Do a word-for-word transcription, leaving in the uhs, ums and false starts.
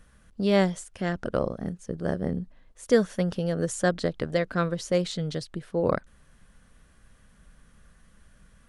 "Yes, capital," answered Levin, still thinking of the subject of their conversation just before.